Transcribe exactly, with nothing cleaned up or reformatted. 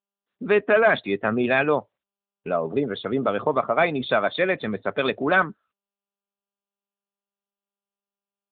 ותלשתי את המילה לא. לעוברים ושבים ברחוב אחריי נשאר השלט שמספר לכולם